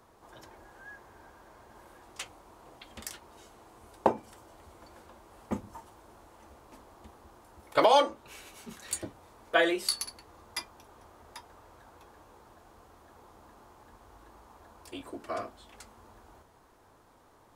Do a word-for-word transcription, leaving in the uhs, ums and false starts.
Come on! Baileys. Equal parts.